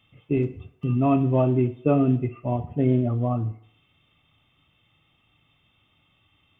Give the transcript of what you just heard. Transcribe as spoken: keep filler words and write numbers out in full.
Shift to non-volley zone before playing a volley.